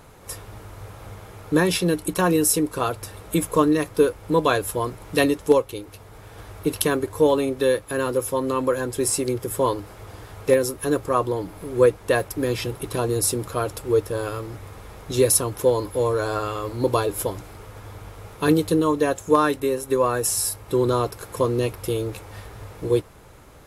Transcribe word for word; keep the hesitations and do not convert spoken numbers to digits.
Mentioned Italian SIM card, if connect the mobile phone, then it working. It can be calling the another phone number and receiving the phone. There isn't any problem with that mentioned Italian SIM card with um, G S M phone or uh, mobile phone. I need to know that why this device do not connecting with